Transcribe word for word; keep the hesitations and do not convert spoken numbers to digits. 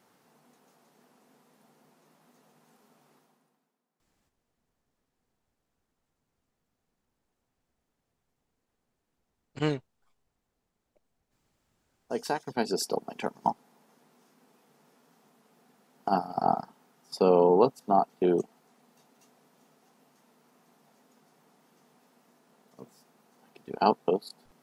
Mm. Like, Sacrifice is still my terminal. Uh, so let's not do... Let's, I could do Outpost.